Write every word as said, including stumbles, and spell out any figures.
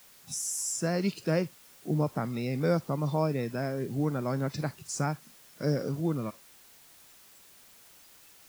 rykter om at de i møter med Hareide, Horneland har trekt seg, uh, Horneland